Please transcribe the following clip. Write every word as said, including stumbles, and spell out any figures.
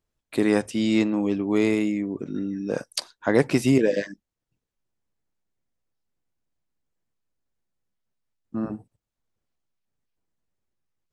كرياتين والواي والحاجات كتيرة يعني. مم.